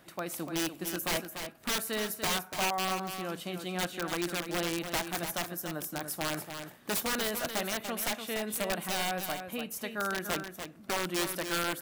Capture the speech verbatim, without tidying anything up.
twice a week. This is like purses, bath bombs, you know, changing out your razor blade, that kind of stuff is in this next one. This one is a financial section, so it has like paid stickers, like bill due stickers,